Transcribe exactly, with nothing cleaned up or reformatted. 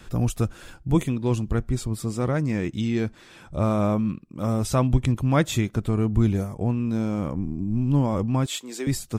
Потому что букинг должен прописываться заранее, и э, э, сам букинг матчей, которые были, он, э, ну, матч не зависит от